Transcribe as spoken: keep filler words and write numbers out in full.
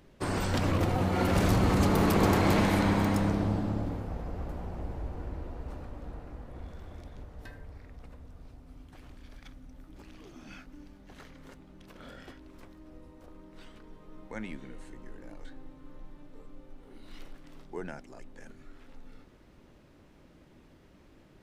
When are you gonna figure it out? We're not like them.